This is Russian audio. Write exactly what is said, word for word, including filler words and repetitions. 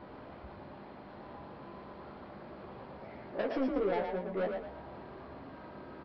Очень приятно, Сбер.